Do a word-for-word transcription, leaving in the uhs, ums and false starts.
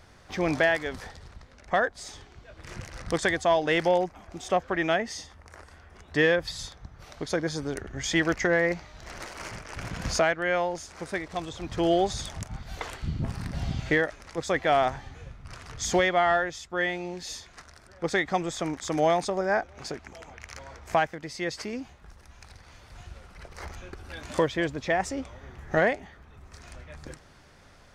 Two-in bag of parts. Looks like it's all labeled and stuff, pretty nice. Diffs. Looks like this is the receiver tray. Side rails. Looks like it comes with some tools. Here, looks like uh, sway bars, springs. Looks like it comes with some, some oil and stuff like that. Looks like five fifty C S T. Of course, here's the chassis, right?